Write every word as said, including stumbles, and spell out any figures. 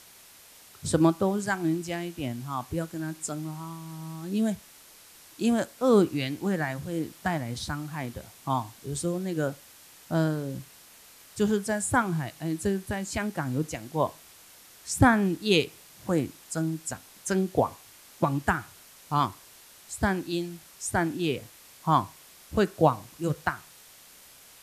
什么都让人家一点哈，不要跟他争啊，因为因为恶缘未来会带来伤害的啊。有时候那个呃，就是在上海，哎，这在香港有讲过，善业会增长、增广、广大啊，善因善业哈会广又大。